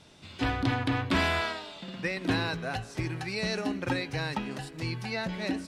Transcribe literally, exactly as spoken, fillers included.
De nada sirvieron regaños ni viajes